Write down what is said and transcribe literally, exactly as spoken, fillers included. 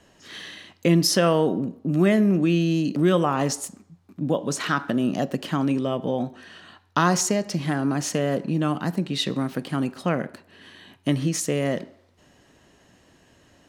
And so when we realized what was happening at the county level, I said to him, I said, you know, I think you should run for county clerk. And he said,